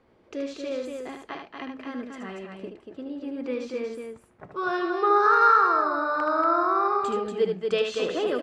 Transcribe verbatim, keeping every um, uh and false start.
Dishes. I, I, I'm kind of tired. Can, can you do the dishes? But Mom! Do the dishes. Okay,